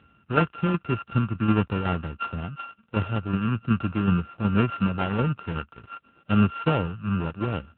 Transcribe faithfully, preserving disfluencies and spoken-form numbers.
Their characters tend to be what they are by chance, or having anything to do in the formation of our own characters, and if so, in what way?